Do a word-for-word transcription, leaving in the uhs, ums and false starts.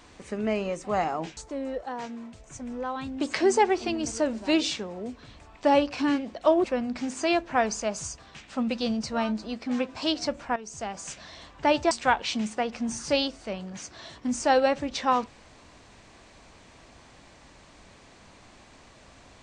For me as well. Do um, some lines. Because everything is so visual, they can, children can see a process from beginning to end. You can repeat a process. They do instructions, they can see things, and so every child